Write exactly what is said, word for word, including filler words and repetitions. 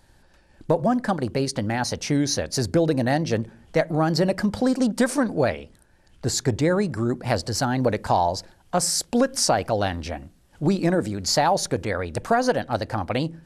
But one company based in Massachusetts is building an engine that runs in a completely different way. The Scuderi Group has designed what it calls a split-cycle engine. We interviewed Sal Scuderi, the president of the company,